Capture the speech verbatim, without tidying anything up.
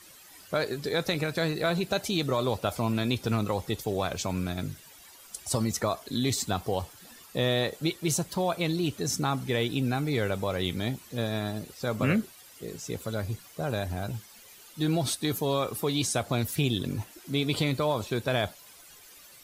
Jag, jag tänker att jag, jag har hittat tio bra låtar från nittonhundraåttiotvå här som, som vi ska lyssna på. Eh, vi, vi ska ta en liten snabb grej innan vi gör det bara, Jimmy. Eh, så jag bara mm. se om jag hittar det här. Du måste ju få, få gissa på en film. Vi, vi kan ju inte avsluta det